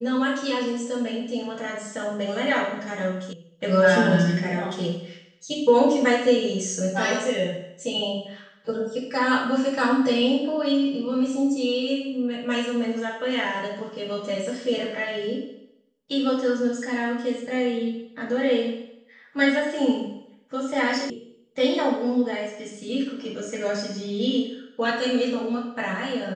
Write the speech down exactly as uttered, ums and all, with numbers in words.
Não, aqui a gente também tem uma tradição bem legal com karaokê. Eu gosto muito de Ah, que bom. karaokê. Que bom que vai ter isso. Vai Então, ter. sim, eu vou ficar, vou ficar um tempo e, e vou me sentir me- mais ou menos apoiada, porque vou ter essa feira para ir e vou ter os meus karaokês para ir. Adorei. Mas assim, você acha que tem algum lugar específico que você gosta de ir? Ou até mesmo alguma praia?